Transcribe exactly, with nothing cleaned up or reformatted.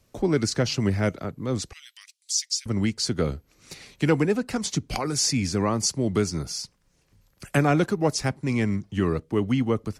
Call a discussion we had, uh, it was probably about six, seven weeks ago. You know, whenever it comes to policies around small business, and I look at what's happening in Europe, where we work with